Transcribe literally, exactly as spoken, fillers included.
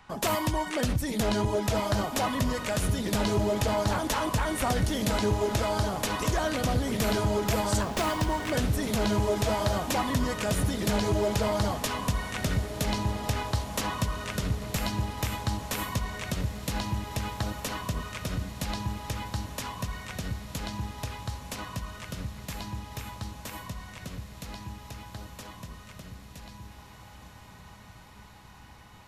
Damn movement in the whole Ghana. Money make a sting in the whole Ghana. And and dancehall king in the whole Ghana. The girl never lean in the whole Ghana. Damn movement in the whole Ghana. Money make a sting in the whole Ghana.